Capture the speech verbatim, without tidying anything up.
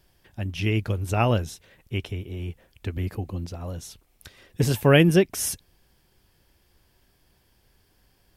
and Jay Gonzalez, aka D'Amico Gonzalez. This is Forensics.